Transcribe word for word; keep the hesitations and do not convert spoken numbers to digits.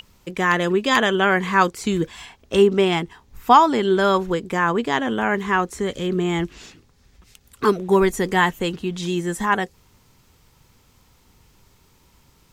God, and we got to learn how to, amen, fall in love with God. We got to learn how to, amen, um, glory to God, thank you, Jesus, how to